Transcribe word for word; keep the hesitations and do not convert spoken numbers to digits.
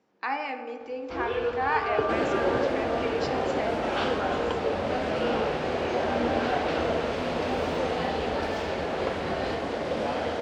I am meeting Tarika at West Coast Recreation Center.